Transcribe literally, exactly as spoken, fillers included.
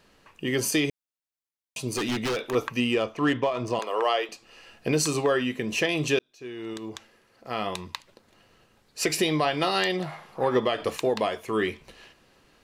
You can see options that you get with the uh, three buttons on the right, and this is where you can change it to um, sixteen by nine or go back to four by three.